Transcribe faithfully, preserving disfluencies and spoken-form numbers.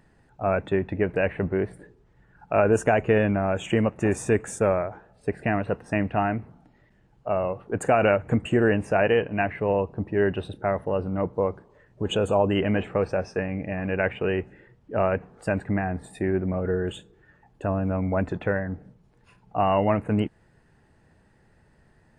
uh, to, to give the extra boost. Uh, this guy can uh, stream up to six, uh, six cameras at the same time. Uh, it's got a computer inside it, an actual computer just as powerful as a notebook, which does all the image processing, and it actually uh, sends commands to the motors, telling them when to turn. Uh, one of the neat